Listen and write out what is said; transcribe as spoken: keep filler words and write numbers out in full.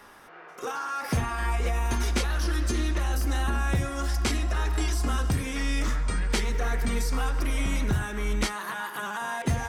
Плохая, я же тебя знаю. Ты так не смотри, ты так не смотри на меня.